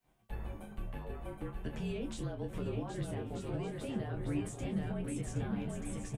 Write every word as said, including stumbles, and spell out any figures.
The pH level for the water sample for the Athena reads ten point six nine.